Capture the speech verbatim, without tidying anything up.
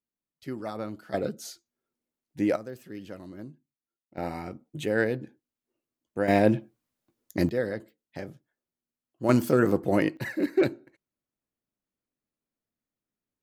Two Rabem credits. The other three gentlemen, uh, Jared, Brad, and Derek, have one third of a point.